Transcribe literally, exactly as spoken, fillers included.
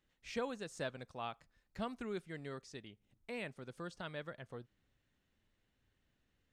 Show is at seven o'clock. Come through if you're in New York City. And for the first time ever, and for